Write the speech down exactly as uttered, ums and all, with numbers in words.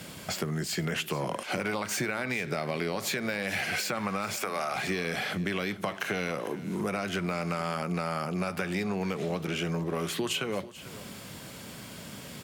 nastavnici nešto relaksiranije davali ocjene. Sama nastava je bila ipak rađena na, na, na daljinu u određenom broju slučajeva.